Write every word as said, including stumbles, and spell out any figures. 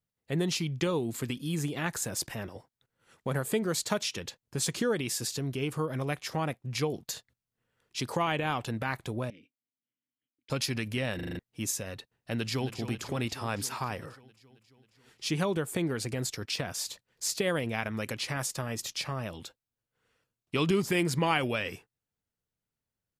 and then she dove for the easy access panel. When her fingers touched it, the security system gave her an electronic jolt. She cried out and backed away. "Touch it again," he said, "and the jolt will be twenty times higher." She held her fingers against her chest, staring at him like a chastised child. "You'll do things my way."